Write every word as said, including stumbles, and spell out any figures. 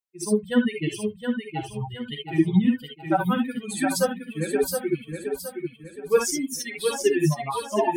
Ils ont bien dégagé, ils ont bien dégagé, ils ont bien dégagé, quelques minutes, afin que vous sur ça, que vous sur ça, que vous sur ça, que vous sur ça. Voici une sélection d'événements.